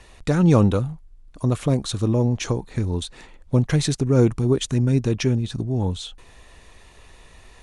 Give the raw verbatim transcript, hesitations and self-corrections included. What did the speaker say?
Down yonder, on the flanks of the long chalk hills, one traces the road by which they made their journey to the wars.